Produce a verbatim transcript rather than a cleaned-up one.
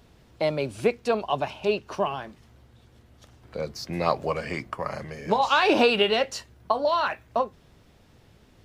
am a victim of a hate crime. That's not what a hate crime is. Well, I hated it a lot. Oh.